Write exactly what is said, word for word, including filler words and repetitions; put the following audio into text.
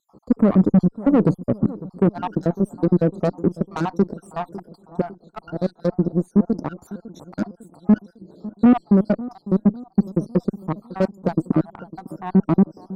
Und in die Folge des genau das ist eben der Job Informatik, Informatik, die Besuche da immer mehr für solche Fachleute ganz einfach